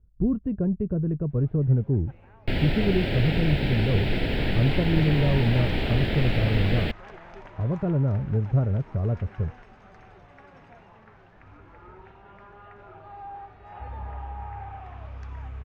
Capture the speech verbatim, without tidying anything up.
పూర్తి కంటి కదలిక పరిశోధనకు శిశువులు సహకరించడంలో అంతర్లీనంగా ఉన్న సమస్యల కారణంగా అవకలన నిర్ధారణ చాలా కష్టం.